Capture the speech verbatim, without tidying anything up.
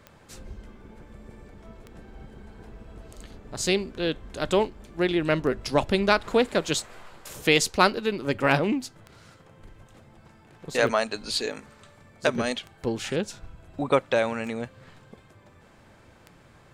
I seem to... I don't really remember it dropping that quick. I've just face planted into the ground. What's yeah, mine did the same. Never mind. Bullshit. We got down anyway.